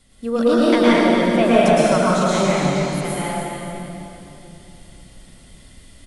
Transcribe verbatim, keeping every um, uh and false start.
You will inevitably fail to accomplish your